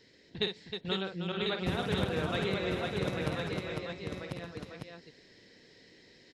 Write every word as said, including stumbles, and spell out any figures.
No, no, no lo imaginaba, pero de verdad que